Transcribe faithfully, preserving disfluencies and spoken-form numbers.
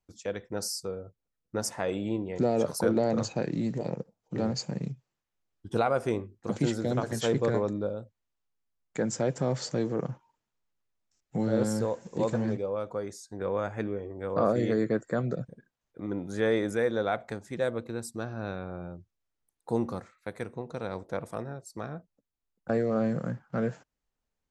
بتشارك ناس ناس حقيقيين يعني لا لا، شخصيات. كلها ناس حقيقيين، لا لا، كلها مم. ناس حقيقيين. بتلعبها فين؟ تروح مفيش تنزل الكلام تلعب ده، في كانش فيه سايبر الكلام ده. ولا؟ كان ساعتها في سايبر اه. بس وايه واضح ان كمان؟ جواها كويس، جواها حلو يعني، جواها اه، هي فيه هي كانت جامدة. من زي زي الالعاب. كان في لعبه كده اسمها كونكر، فاكر كونكر او تعرف عنها تسمعها؟ ايوه ايوه ايوه، عارف.